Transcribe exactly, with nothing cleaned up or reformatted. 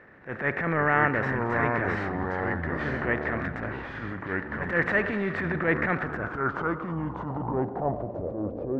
that they come around us and take us to the great Comforter. They're taking you to the great Comforter. They're taking you to the great Comforter.